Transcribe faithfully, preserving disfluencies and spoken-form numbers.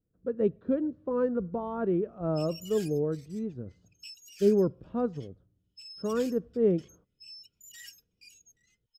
but they couldn't find the body of the Lord Jesus. They were puzzled, trying to think,